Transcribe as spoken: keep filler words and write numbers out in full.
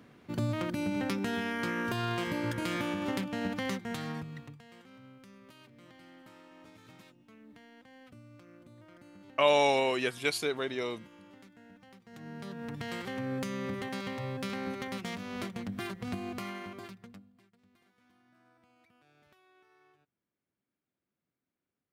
Oh, yes, Jet Set Radio.